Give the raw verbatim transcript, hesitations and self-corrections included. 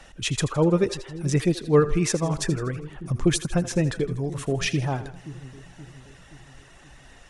but she took hold of it as if it were a piece of artillery and pushed the pencil into it with all the force she had.